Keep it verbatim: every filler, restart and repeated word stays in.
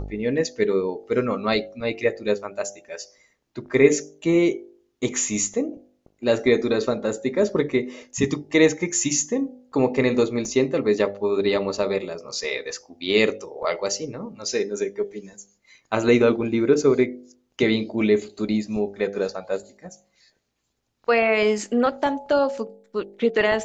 opiniones, pero, pero no, no hay, no hay criaturas fantásticas. ¿Tú crees que existen las criaturas fantásticas? Porque si tú crees que existen, como que en el dos mil cien tal vez ya podríamos haberlas, no sé, descubierto o algo así, ¿no? No sé, no sé qué opinas. ¿Has leído algún libro sobre que vincule futurismo, criaturas fantásticas? Pues no tanto fu- fu- criaturas